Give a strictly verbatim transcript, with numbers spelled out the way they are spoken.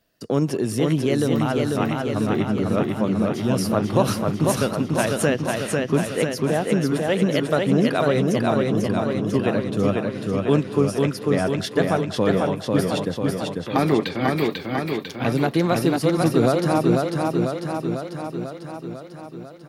Und serielle Malerei haben wir eben gehört von Matthias van Gogh, unserem Kunstexperten. Wir besprechen Edvard Munch, aber jetzt einmal mit unserem Kulturredakteur und Kunstexperten Stefan Koller. Grüß dich, Stefan. Hallo, hallo, hallo. Also nach dem, was wir bis heute so gehört haben,